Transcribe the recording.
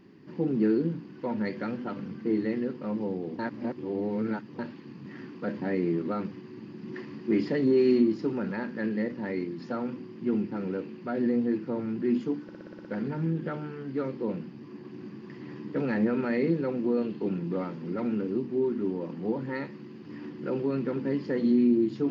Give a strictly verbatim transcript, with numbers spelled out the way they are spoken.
hung dữ, con hãy cẩn thận khi lấy nước ở hồ Hồ La. Và thầy vâng. Vị Sa Di Sumana đảnh lễ thầy xong, dùng thần lực bay lên hư không đi suốt cả năm trăm do tuần. Trong ngày hôm ấy, Long Vương cùng đoàn long nữ vui đùa múa hát. Long Vương trông thấy Sa Di